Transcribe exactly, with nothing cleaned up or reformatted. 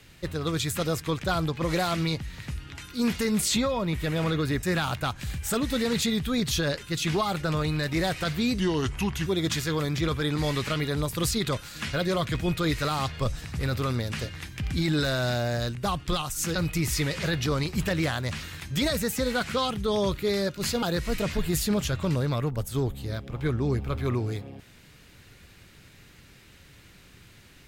dove ci state ascoltando, programmi, intenzioni, chiamiamole così, serata. Saluto gli amici di Twitch che ci guardano in diretta video e tutti quelli che ci seguono in giro per il mondo tramite il nostro sito radio rock punto it, la app e naturalmente il, il D A B Plus, tantissime regioni italiane. Direi, se siete d'accordo, che possiamo andare. Poi tra pochissimo c'è con noi Mauro Bazzucchi, eh? proprio lui, proprio lui.